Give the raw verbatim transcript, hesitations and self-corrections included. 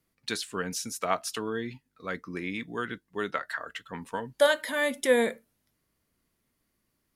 just for instance, that story, like Lee, where did where did that character come from? That character